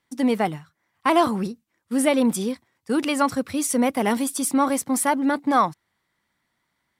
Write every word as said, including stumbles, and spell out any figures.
de mes valeurs. Alors oui, vous allez me dire, toutes les entreprises se mettent à l'investissement responsable maintenant.